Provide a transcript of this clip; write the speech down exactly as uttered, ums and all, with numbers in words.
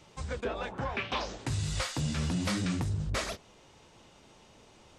Funkadelic bro.